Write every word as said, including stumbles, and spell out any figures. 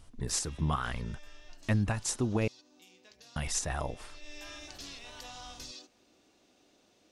weakness of mine, and that's the way myself.